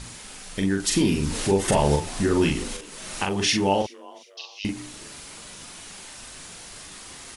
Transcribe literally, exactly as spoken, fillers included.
and your team will follow your lead. I wish you all